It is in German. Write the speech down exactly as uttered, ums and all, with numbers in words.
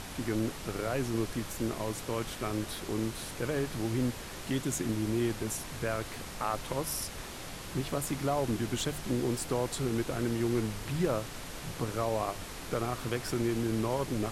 wichtigen Reisenotizen aus Deutschland und der Welt. Wohin geht es in die Nähe des Berg Athos? Nicht, was Sie glauben. Wir beschäftigen uns dort mit einem jungen Bierbrauer. Danach wechseln wir in den Norden nach